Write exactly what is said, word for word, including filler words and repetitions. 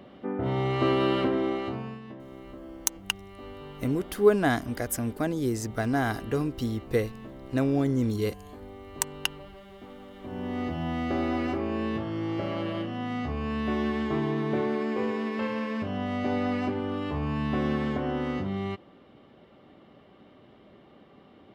Emutuo na nkatsenkwan ye zibana dompi pe na wonyimye.